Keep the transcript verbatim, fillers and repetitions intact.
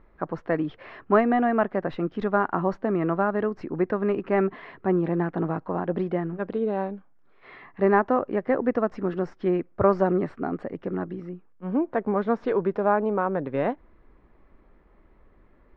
a postelích. Moje jméno je Markéta Šenkýřová a hostem je nová vedoucí ubytovny IKEM, paní Renáta Nováková. Dobrý den. Dobrý den. Renáto, jaké ubytovací možnosti pro zaměstnance IKEM nabízí? Mhm, tak možnosti ubytování máme dvě.